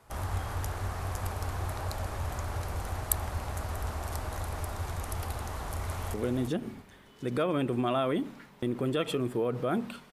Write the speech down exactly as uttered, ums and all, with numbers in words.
Of energy. The government of Malawi, in conjunction with World Bank,